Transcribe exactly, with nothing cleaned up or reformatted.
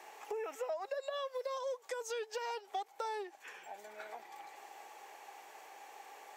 Uy, sa una na mo na akong cancer dyan. Patay. Ano meron?